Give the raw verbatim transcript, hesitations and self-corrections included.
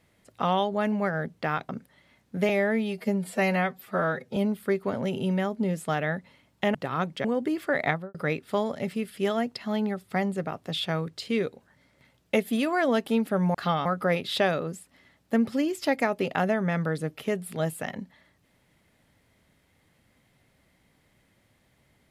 It's all one word, dot com. There you can sign up for our infrequently emailed newsletter, and Dog Joe will be forever grateful if you feel like telling your friends about the show too. If you are looking for more, more great shows, then please check out the other members of Kids Listen.